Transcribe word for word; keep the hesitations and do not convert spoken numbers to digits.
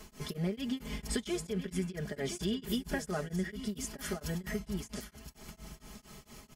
хоккейной лиги с участием президента России и прославленных хоккеистов.